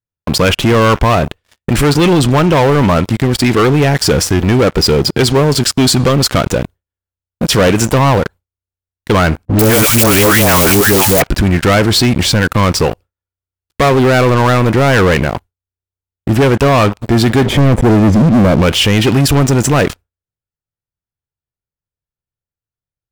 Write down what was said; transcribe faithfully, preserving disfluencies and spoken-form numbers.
slash T R R pod. And for as little as one dollar a month, you can receive early access to new episodes, as well as exclusive bonus content. That's right, it's a dollar. Come on, right between your driver's seat and your center console. Probably rattling around the dryer right now. If you have a dog, there's a good chance that it has eaten that much change at least once in its life.